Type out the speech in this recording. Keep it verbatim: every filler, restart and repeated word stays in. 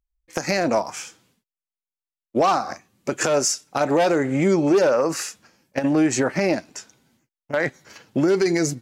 the handoff. Why? Because I'd rather you live and lose your hand, right? Living is